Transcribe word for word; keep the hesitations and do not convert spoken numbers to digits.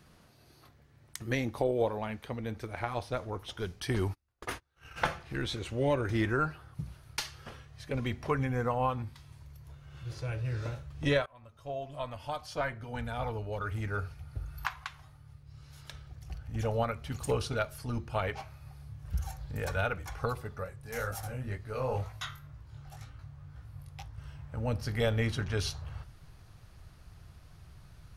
main cold water line coming into the house. That works good too. Here's his water heater. He's going to be putting it on this side here, right? Yeah, on the cold, on the hot side going out of the water heater. You don't want it too close to that flue pipe. Yeah, that'd be perfect right there. There you go. And once again, these are just